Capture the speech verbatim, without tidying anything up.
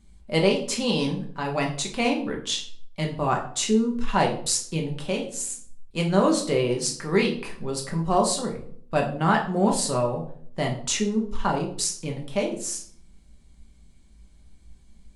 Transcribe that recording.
At eighteen, I went to Cambridge and bought two pipes in a case. In those days, Greek was compulsory, but not more so than two pipes in a case.